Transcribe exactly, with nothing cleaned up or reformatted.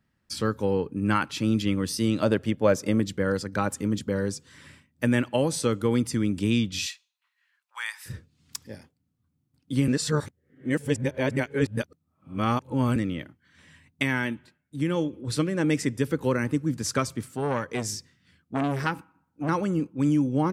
circle not changing or seeing other people as image bearers, like God's image bearers, and then also going to engage with, yeah, in this circle, in you. And, you know, something that makes it difficult, and I think we've discussed before, is when you have, not when you, when you want